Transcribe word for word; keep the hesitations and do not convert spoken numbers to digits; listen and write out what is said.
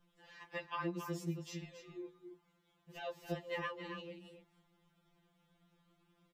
And I was listening to the finale.